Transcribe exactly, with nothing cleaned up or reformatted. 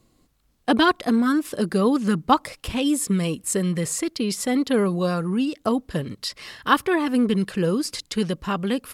About a month ago, the Bock casemates in the city centre were reopened after having been closed to the public